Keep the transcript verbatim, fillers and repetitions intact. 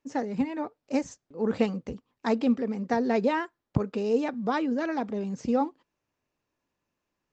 de género es urgente. Hay que implementarla ya porque ella va a ayudar a la prevención